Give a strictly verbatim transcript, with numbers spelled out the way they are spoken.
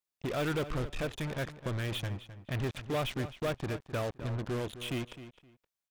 He uttered a protesting exclamation, and his flush reflected itself in the girl's cheek.